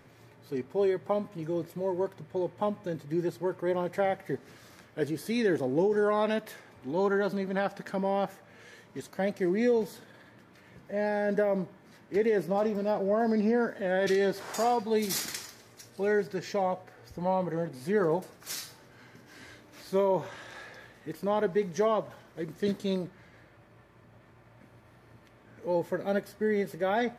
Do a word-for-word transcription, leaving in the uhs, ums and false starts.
So you pull your pump, you go, it's more work to pull a pump than to do this work right on a tractor. As you see, there's a loader on it. The loader doesn't even have to come off. You just crank your wheels, and um, it is not even that warm in here. It is probably, where's the shop thermometer? It's zero. So it's not a big job. I'm thinking, oh, for an unexperienced guy,